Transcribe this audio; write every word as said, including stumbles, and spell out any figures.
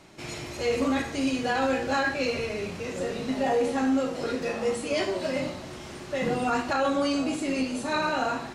Es una actividad, ¿verdad?, que, que se viene realizando pues, desde siempre, pero ha estado muy invisibilizada.